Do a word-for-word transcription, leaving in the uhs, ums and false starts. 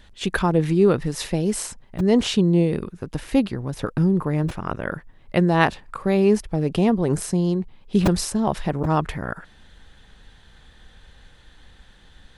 She caught a view of his face, and then she knew that the figure was her own grandfather, and that, crazed by the gambling scene, he himself had robbed her.